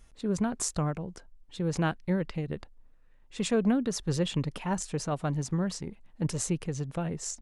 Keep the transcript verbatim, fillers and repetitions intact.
She was not startled. She was not irritated. She showed no disposition to cast herself on his mercy and to seek his advice.